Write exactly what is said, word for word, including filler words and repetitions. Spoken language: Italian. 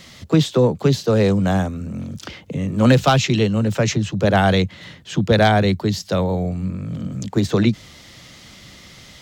Questo, questo è una eh, non è facile, non è facile superare superare questo, um, questo lì.